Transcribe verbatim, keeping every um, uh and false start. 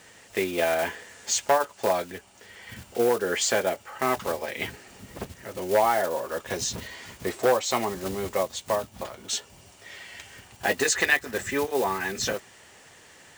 the uh, spark plug order set up properly, or the wire order, because before someone had removed all the spark plugs. I disconnected the fuel line, so